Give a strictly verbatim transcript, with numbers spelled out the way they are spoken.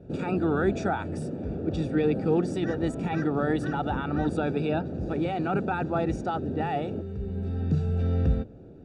kangaroo tracks, which is really cool to see that there's kangaroos and other animals over here. But yeah, not a bad way to start the day.